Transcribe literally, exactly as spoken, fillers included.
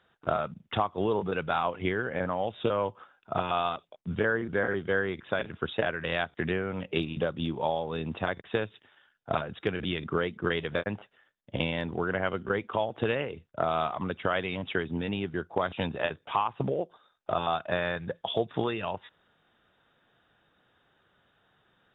uh, talk a little bit about here. And also uh, very, very, very excited for Saturday afternoon, A E W All In Texas. Uh, it's going to be a great, great event, and we're going to have a great call today. Uh, I'm going to try to answer as many of your questions as possible, uh, and hopefully I'll